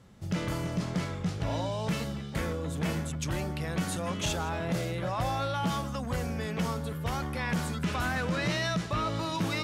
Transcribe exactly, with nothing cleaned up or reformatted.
All the girls want to drink and talk shite. All of the women want to fuck and to fight. Well,